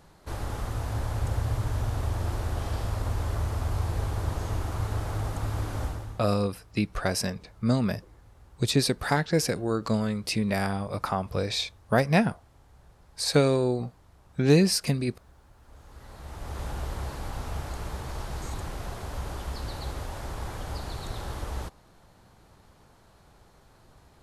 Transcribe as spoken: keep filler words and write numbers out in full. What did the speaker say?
of the present moment, which is a practice that we're going to now accomplish right now. So this can be